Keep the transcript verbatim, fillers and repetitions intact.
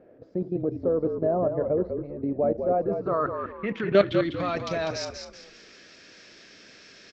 Syncing with ServiceNow. I'm your host, Andy Whiteside. This is our introductory podcast